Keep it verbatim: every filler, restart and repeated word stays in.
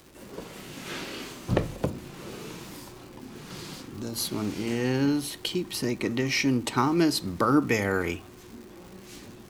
This one is Keepsake Edition Thomas Burberry.